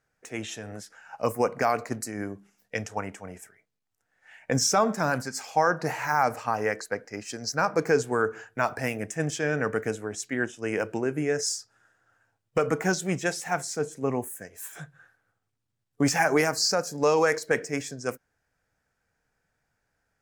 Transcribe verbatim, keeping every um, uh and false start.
expectations of what God could do in twenty twenty-three. And sometimes it's hard to have high expectations, not because we're not paying attention or because we're spiritually oblivious, but because we just have such little faith. We have, we have such low expectations of